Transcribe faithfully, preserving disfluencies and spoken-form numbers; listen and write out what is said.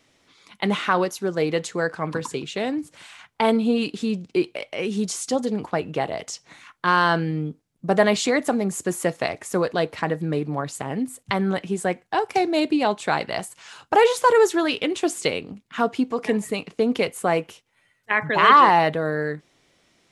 and how it's related to our conversations. And he, he, he still didn't quite get it. Um, but then I shared something specific. So it like kind of made more sense. And he's like, okay, maybe I'll try this. But I just thought it was really interesting how people can think, think it's like sacrilegious. Bad or